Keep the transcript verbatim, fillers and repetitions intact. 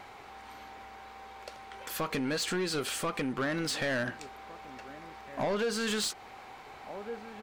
Fucking mysteries of fucking Brandon's hair. All it is is just... All it is is just...